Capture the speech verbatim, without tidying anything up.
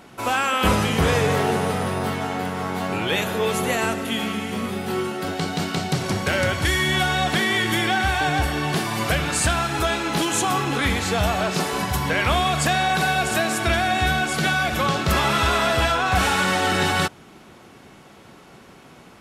Partiré lejos de aquí. De día viviré pensando en tus sonrisas, de noche las estrellas me acompañarán.